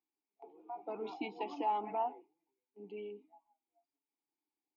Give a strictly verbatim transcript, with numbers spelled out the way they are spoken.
wa rushyushyashyamba ndi